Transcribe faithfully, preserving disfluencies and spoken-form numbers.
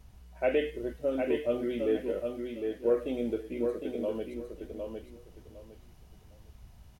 Haddock returned to Hungary later, working in the fields of economics.